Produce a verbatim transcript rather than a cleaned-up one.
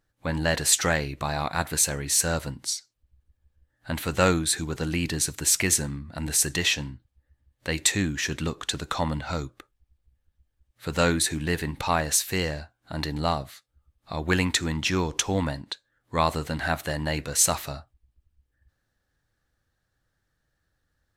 when led astray by our adversaries' servants. And for those who were the leaders of the schism and the sedition, they too should look to the common hope. For those who live in pious fear and in love are willing to endure torment rather than have their neighbour suffer.